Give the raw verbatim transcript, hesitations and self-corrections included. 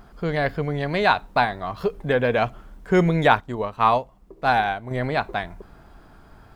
คือไงคือมึงยังไม่อยากแต่งเหรอคือเดี๋ยวเดี๋ยวเดี๋ยวคือมึงอยากอยู่กับเขาแต่มึงยังไม่อยากแต่ง